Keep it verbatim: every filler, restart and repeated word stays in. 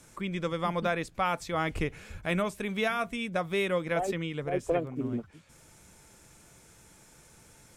quindi dovevamo dare spazio anche ai nostri inviati. Davvero grazie vai, mille per essere tranquillo. con noi.